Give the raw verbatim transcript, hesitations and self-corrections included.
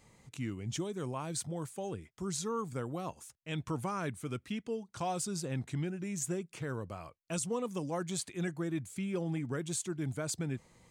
you enjoy their lives more fully, preserve their wealth, and provide for the people, causes, and communities they care about. As one of the largest integrated fee-only registered investment